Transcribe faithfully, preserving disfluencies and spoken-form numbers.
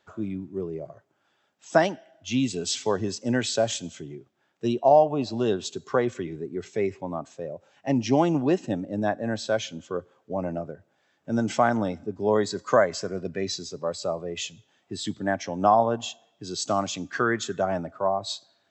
who you really are. Thank Jesus for his intercession for you, that he always lives to pray for you, that your faith will not fail. And join with him in that intercession for one another. And then finally, the glories of Christ that are the basis of our salvation. His supernatural knowledge, his astonishing courage to die on the cross,